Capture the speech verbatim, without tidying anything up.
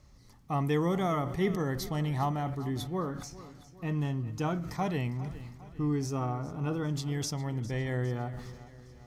Um, they wrote out a paper explaining how MapReduce works, and then Doug Cutting, who is uh, another engineer somewhere in the Bay Area,